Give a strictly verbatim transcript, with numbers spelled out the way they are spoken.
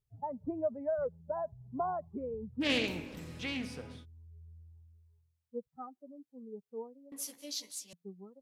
and King of the earth. That's my King, King Jesus. With confidence in the authority and sufficiency of the Word of